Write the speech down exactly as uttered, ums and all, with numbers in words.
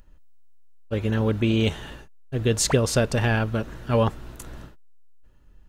like, you know, would be a good skill set to have, but oh well.